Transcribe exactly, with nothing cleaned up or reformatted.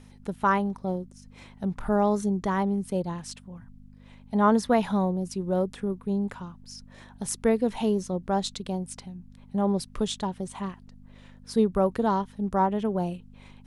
the fine clothes, and pearls and diamonds they'd asked for. And on his way home, as he rode through a green copse, a sprig of hazel brushed against him and almost pushed off his hat. So he broke it off and brought it away,